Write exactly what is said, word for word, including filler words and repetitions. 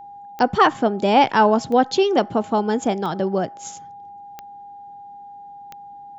Apart from that, I was watching the performance and not the words.